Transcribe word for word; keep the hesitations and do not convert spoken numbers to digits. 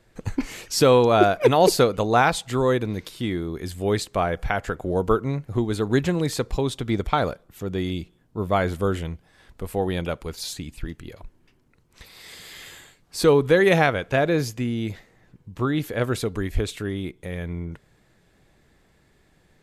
So, uh, and also, the last droid in the queue is voiced by Patrick Warburton, who was originally supposed to be the pilot for the revised version before we end up with C three P O. So there you have it. That is the brief, ever so brief history and